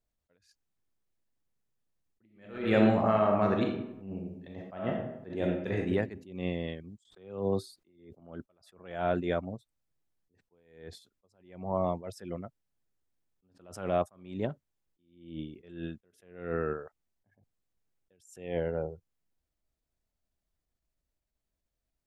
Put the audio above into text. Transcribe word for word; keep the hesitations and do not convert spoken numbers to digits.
Primero iríamos a Madrid, mm, en España. Serían tres días que tiene museos, eh, como el Palacio Real, digamos. Después pasaríamos a Barcelona, donde está la Sagrada Familia. Y el tercer, tercer